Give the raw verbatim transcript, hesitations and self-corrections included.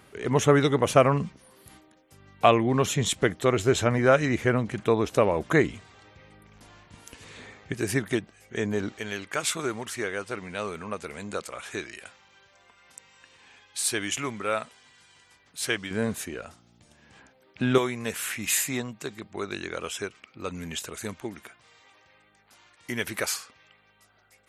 hemos sabido que pasaron algunos inspectores de sanidad y dijeron que todo estaba ok. Es decir, que en el, en el caso de Murcia, que ha terminado en una tremenda tragedia, se vislumbra, se evidencia lo ineficiente que puede llegar a ser la administración pública. Ineficaz.